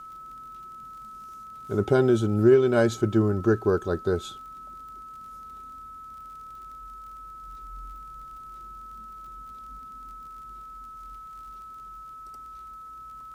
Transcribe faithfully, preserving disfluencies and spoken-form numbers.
And the pen is really nice for doing brickwork like this.